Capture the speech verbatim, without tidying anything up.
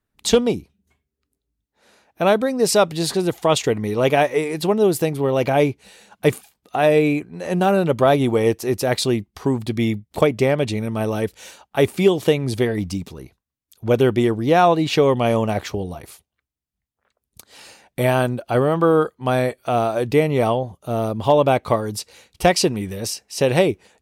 to me. And I bring this up just because it frustrated me. Like I, it's one of those things where like I, I, I, and not in a braggy way, it's, it's actually proved to be quite damaging in my life. I feel things very deeply, whether it be a reality show or my own actual life. And I remember my, uh, Danielle, um, Hollaback Cards texted me this, said, "Hey,